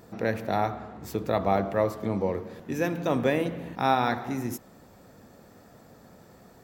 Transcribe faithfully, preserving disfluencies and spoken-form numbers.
prestar o seu trabalho para os quilombolas. Fizemos também a aquisição